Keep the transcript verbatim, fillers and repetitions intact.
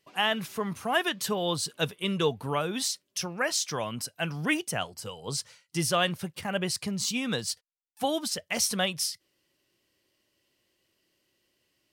And from private tours of indoor grows to restaurant and retail tours designed for cannabis consumers, Forbes estimates